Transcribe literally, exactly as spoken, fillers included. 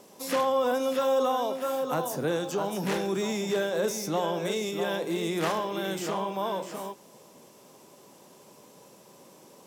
انقلاب عطر جمهوری اسلامی ایران شما